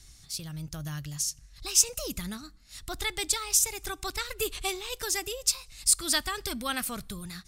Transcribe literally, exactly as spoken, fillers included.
si lamentò Douglas. L'hai sentita, no? Potrebbe già essere troppo tardi e lei cosa dice? Scusa tanto e buona fortuna.